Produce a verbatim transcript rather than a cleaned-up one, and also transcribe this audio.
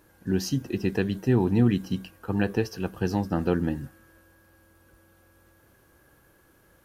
Le site était habité au Néolithique, comme l'atteste la présence d'un dolmen.